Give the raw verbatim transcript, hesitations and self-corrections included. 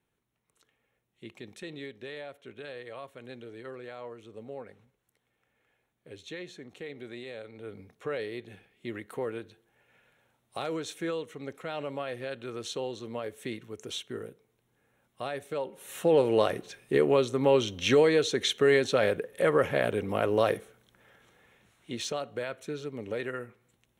He continued day after day, often into the early hours of the morning. As Jason came to the end and prayed, he recorded, "I was filled from the crown of my head to the soles of my feet with the Spirit. I felt full of light. It was the most joyous experience I had ever had in my life." He sought baptism and later